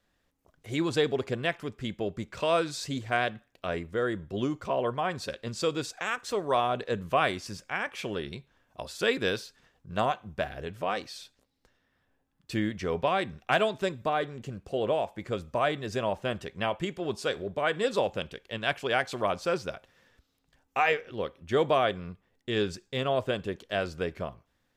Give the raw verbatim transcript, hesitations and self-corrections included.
he was able to connect with people because he had a very blue-collar mindset. And so this Axelrod advice is actually, I'll say this, not bad advice to Joe Biden. I don't think Biden can pull it off because Biden is inauthentic. Now, people would say, well, Biden is authentic. And actually, Axelrod says that. I look, Joe Biden is inauthentic as they come.